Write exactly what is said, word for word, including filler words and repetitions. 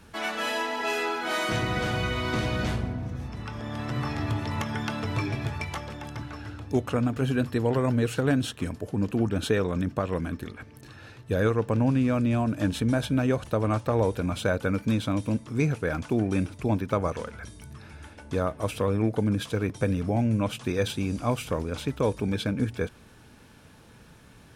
Ukrainan presidentti Volodymyr Zelenski on puhunut Uuden-Seelannin parlamentille. Ja Euroopan unioni on ensimmäisenä johtavana taloutena säätänyt niin sanotun vihreän tullin tuontitavaroille. Ja Australian ulkoministeri Penny Wong nosti esiin Australian sitoutumisen yhteis-